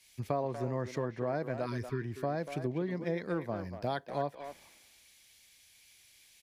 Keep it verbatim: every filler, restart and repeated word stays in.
and follows the North Shore Drive and I thirty-five to the William A. Irvine, docked off